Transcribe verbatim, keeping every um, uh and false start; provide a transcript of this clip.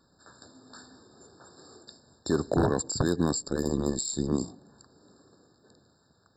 Киркоров, цвет настроения синий.